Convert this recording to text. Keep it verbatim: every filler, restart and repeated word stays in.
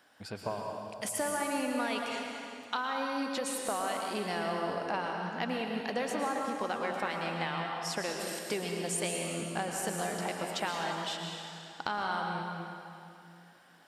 You say Paul. So, I mean, like, I just thought, you know, um, I mean, there's a lot of people that we're finding now sort of doing the same, a similar type of challenge. Um,